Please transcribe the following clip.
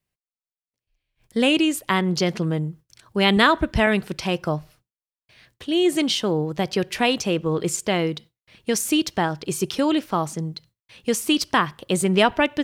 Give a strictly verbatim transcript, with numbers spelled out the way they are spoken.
Ladies and gentlemen, we are now preparing for takeoff. Please ensure that your tray table is stowed, your seatbelt is securely fastened, your seat back is in the upright